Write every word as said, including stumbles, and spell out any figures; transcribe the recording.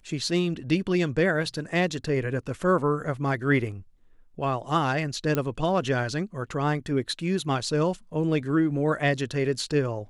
She seemed deeply embarrassed and agitated at the fervor of my greeting, while I, instead of apologizing or trying to excuse myself, only grew more agitated still.